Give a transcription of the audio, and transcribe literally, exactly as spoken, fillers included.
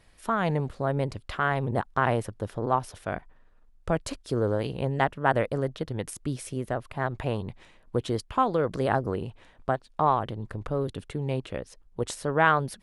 fine employment of time in the eyes of the philosopher, particularly in that rather illegitimate species of campaign, which is tolerably ugly, but odd and composed of two natures, which surrounds